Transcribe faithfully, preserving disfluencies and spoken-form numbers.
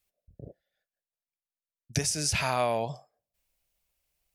this is how